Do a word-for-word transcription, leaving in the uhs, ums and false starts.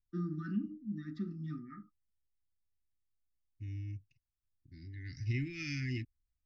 Tư vấn nói chung nhiều lắm. Ừ. Gọi Hiếu, ờ,